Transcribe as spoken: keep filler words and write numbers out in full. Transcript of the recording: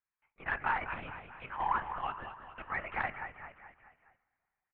in a bay in Hind's Lodge, the Renegade.